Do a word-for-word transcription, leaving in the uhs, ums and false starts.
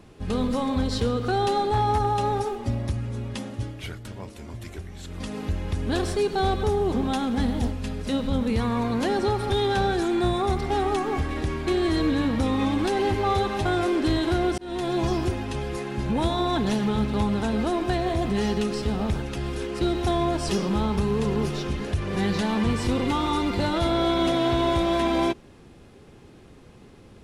Bombone chocolat. Certe volte non ti capisco. Merci pas pour ma mère, tu peux bien les offrir à un autre. Il me donne les parfums des roses. Moi, les m'attendre à l'ombre des douceurs. Tu passes sur ma bouche, mais jamais sur mon cœur.